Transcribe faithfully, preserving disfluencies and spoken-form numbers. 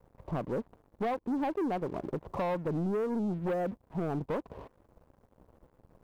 published. Well, he has another one. It's called The Nearly Wed Handbook.